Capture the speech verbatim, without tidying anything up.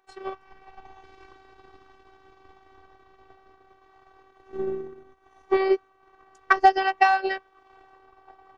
Ada della carne.